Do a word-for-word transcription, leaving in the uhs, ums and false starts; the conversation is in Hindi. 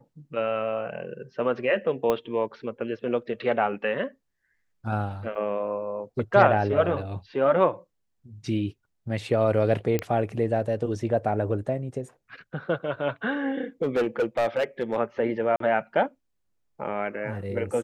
अ, समझ गए तुम, पोस्ट बॉक्स मतलब जिसमें लोग चिट्ठियां डालते हैं। हाँ, तो पक्का चिट्ठियाँ डालने श्योर हो? वाला हो। श्योर हो? जी, मैं श्योर हूँ, अगर पेट फाड़ के ले जाता है तो उसी का ताला खुलता है नीचे से। बिल्कुल परफेक्ट, बहुत सही जवाब है आपका। और अरे बिल्कुल